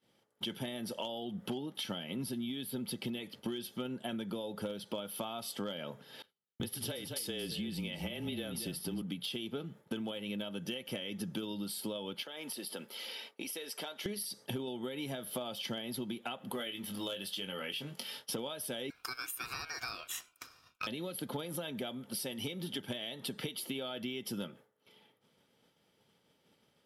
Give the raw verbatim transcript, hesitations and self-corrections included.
Japan's old bullet trains and use them to connect Brisbane and the Gold Coast by fast rail. Mister Tate says using a hand-me-down system would be cheaper than waiting another decade to build a slower train system. He says countries who already have fast trains will be upgrading to the latest generation. So I say, give us the handhelds. And he wants the Queensland government to send him to Japan to pitch the idea to them.